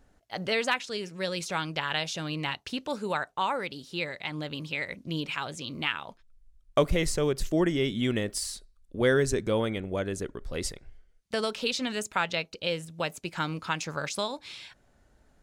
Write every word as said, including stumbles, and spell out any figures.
There's actually really strong data showing that people who are already here and living here need housing now. Okay, so it's forty-eight units. Where is it going and what is it replacing? The location of this project is what's become controversial.